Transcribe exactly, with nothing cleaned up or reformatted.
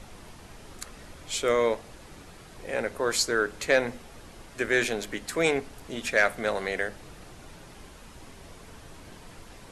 So, and of course there are ten divisions between each half millimeter.